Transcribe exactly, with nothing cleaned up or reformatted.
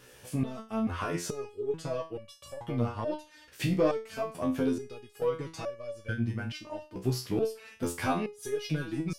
an heiße, rote und trockene Haut. Fieber, Krampfanfälle sind da die Folge. Teilweise werden die Menschen auch bewusstlos. Das kann sehr schnell lebensgefährlich